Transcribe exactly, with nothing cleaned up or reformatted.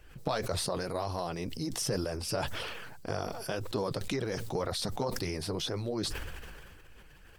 paikassa oli rahaa, niin itsellensä ää, tuota kirjekuoressa kotiin semmoisen muist